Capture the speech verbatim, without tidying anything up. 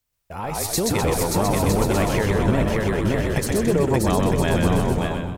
I still get overwhelmed more than I care to admit. I still get overwhelmed when